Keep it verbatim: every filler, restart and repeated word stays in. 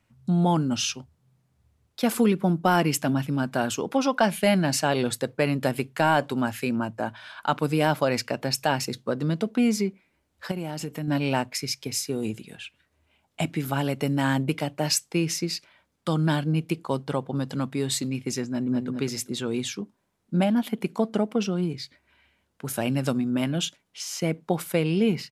μόνος σου. Και αφού λοιπόν πάρεις τα μαθήματά σου, όπως ο καθένας άλλωστε παίρνει τα δικά του μαθήματα από διάφορες καταστάσεις που αντιμετωπίζει, χρειάζεται να αλλάξεις κι εσύ ο ίδιος. Επιβάλλεται να αντικαταστήσεις τον αρνητικό τρόπο με τον οποίο συνήθιζες να αντιμετωπίζεις τη ζωή σου με ένα θετικό τρόπο ζωής, που θα είναι δομημένος σε επωφελείς